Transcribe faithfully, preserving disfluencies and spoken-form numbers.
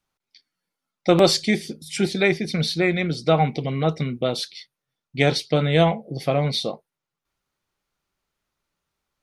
Tabaskit d tutlayt i ttmeslayen imezdaɣ n tmennaṭ n Bask, gar Spanya d Fransa.